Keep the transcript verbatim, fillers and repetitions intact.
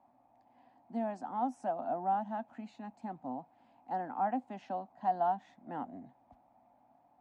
There is also a Radha Krishna temple and an artificial Kailash mountain.